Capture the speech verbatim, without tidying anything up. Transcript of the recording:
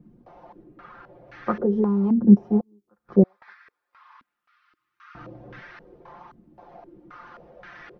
Покажи мне красивый портрет.